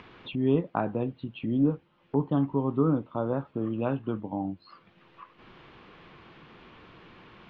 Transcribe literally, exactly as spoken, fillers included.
Situé à d'altitude, aucun cours d'eau ne traverse le village de Brans.